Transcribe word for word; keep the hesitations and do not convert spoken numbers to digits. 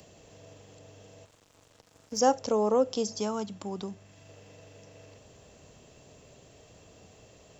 завтра уроки сделать буду